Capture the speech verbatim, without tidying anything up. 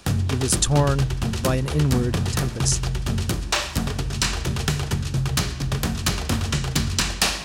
He was torn by an inward tempest.